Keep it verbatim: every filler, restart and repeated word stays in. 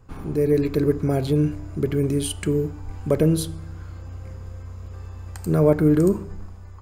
there is a little bit margin between these two buttons. Now what we'll do,